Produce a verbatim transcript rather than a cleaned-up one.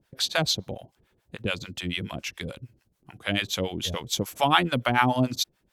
accessible, it doesn't do you much good. Okay, so yeah. so so find the balance.